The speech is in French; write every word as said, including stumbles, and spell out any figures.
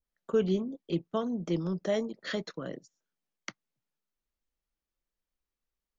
Collines et pentes des montagnes crétoises.